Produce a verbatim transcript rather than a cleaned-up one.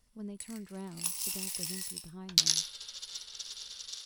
When they turned round, the dock was empty behind them.